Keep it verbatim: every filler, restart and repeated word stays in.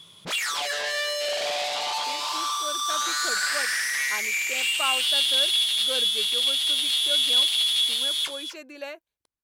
करता ती खटपट आनी तें पावता तर गरजेच्यो वस्तू विकत्यो घेवंक तुवें पयशे दिले